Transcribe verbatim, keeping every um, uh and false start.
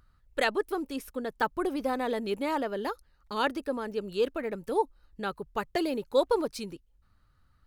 ప్రభుత్వం తీసుకున్న తప్పుడు విధానాల నిర్ణయాల వల్ల ఆర్థిక మాంద్యం ఏర్పడడంతో నాకు పట్టలేని కోపం వచ్చింది.